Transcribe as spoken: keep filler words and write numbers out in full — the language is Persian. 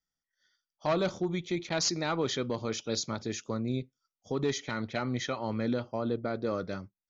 حال خوبی که کسی نباشه باهاش قسمتش کنی خودش کم کم میشه عامل حال بد آدم.